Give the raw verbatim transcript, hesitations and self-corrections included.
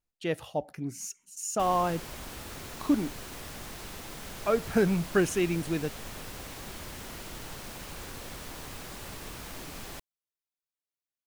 Jeff Hopkins' side couldn't open proceedings with it.